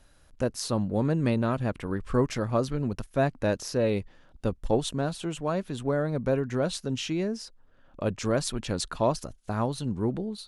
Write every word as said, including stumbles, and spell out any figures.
That some woman may not have to reproach her husband with the fact that, say, the postmaster's wife is wearing a better dress than she is? A dress which has cost a thousand rubles?